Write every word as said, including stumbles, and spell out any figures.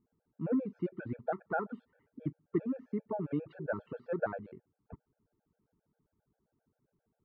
municípios impactados e principalmente da sociedade.